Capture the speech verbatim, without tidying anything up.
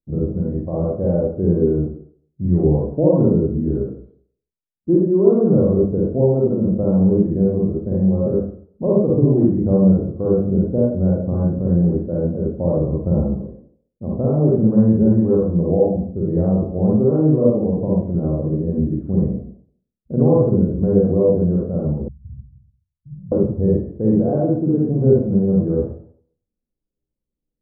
This mini podcast is your formative years. Did you ever notice that formative and family begin with the same letter? Most of who we become as a person is set in that time frame we spent as part of a family. Now, family can range anywhere from the Waltons to the Osborns or any level of functionality in between. An orphanage may have well been your family. In this case, they've added to the conditioning of your